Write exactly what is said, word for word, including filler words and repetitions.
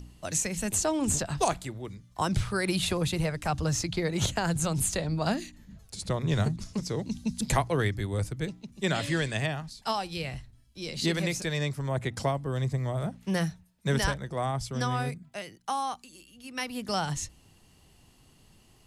What, to see if that's stolen stuff? Like you wouldn't. I'm pretty sure she'd have a couple of security guards on standby. Just on, you know, that's all. Cutlery would be worth a bit. You know, if you're in the house. Oh, yeah. Yeah. You ever nicked some... anything from like a club or anything like that? Nah. Never nah. taken a glass or no, anything? No. Uh, oh, y- maybe a glass.